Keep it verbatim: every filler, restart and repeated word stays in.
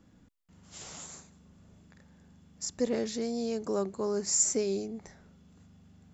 спряжение глагола sein